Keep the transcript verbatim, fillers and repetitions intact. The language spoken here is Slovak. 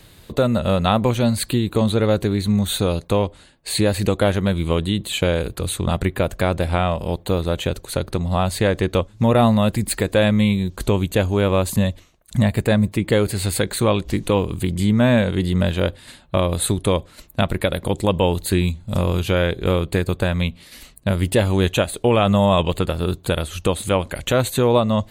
Ten náboženský konzervativizmus, to si asi dokážeme vyvodiť, že to sú napríklad ká dé há, od začiatku sa k tomu hlásia aj tieto morálno-etické témy, kto vyťahuje vlastne nejaké témy týkajúce sa sexuality, to vidíme. Vidíme, že sú to napríklad aj Kotlebovci, že tieto témy vyťahuje časť Olano, alebo teda teraz už dosť veľká časť Olano.